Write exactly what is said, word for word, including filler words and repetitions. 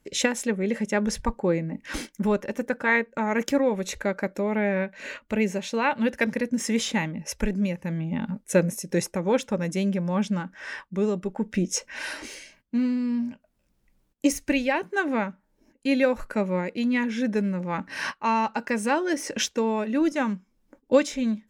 счастливы или хотя бы спокойны. Вот, это такая а, рокировочка, которая произошла, ну, это конкретно с вещами, с предметами ценности, то есть того, что на деньги можно было бы купить. Из приятного и легкого, и неожиданного а, оказалось, что людям очень